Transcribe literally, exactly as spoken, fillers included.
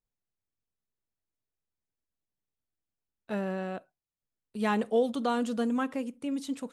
Ee, Yani oldu, daha önce Danimarka'ya gittiğim için çok